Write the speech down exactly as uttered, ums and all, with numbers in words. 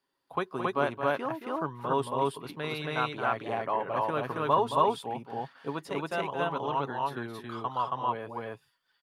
quickly, quickly, but, but I feel, I feel for most most people, this may, may not be accurate at all, but I feel like for most most people, it would take, it would take them, them a little bit longer to, to come up with